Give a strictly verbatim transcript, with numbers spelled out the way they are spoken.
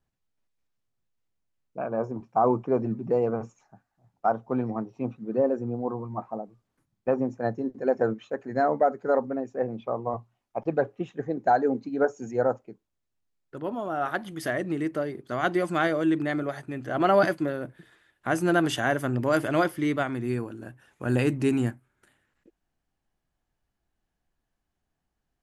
لا لازم تتعود كده، دي البداية بس. عارف كل المهندسين في البداية لازم يمروا بالمرحلة دي، لازم سنتين ثلاثة بالشكل ده، وبعد كده ربنا يسهل إن شاء الله. هتبقى بتشرف أنت عليهم، تيجي بس زيارات كده. طب هما ما حدش بيساعدني ليه؟ طيب طب حد يقف معايا يقول لي بنعمل واحد اتنين تلاته، اما انا واقف م... حاسس ان انا مش عارف انا بوقف، انا واقف ليه؟ بعمل ايه؟ ولا ولا ايه الدنيا؟